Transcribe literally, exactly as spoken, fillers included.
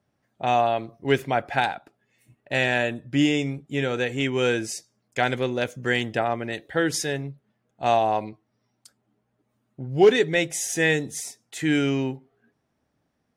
um, with my pap. And being, you know, that he was kind of a left brain dominant person, um, would it make sense to